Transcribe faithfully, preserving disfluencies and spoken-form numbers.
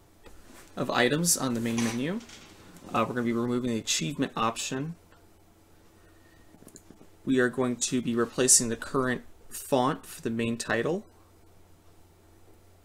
of items on the main menu. Uh, we're going to be removing the achievement option. We are going to be replacing the current font for the main title.